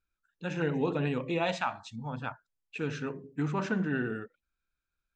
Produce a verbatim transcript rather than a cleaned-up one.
但是我感觉有 A I 下的情况下，确实，比如说甚至